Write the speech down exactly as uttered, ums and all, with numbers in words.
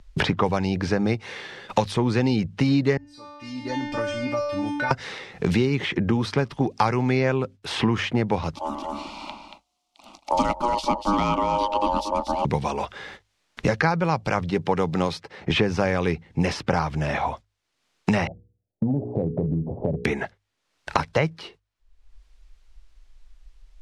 přikovaný k zemi, odsouzený týden co týden prožívat muka, v jejichž důsledku Arumiel slušně bohat bovalo. Jaká byla pravděpodobnost, že zajali nesprávného? Ne, musel to být Serpin. A teď?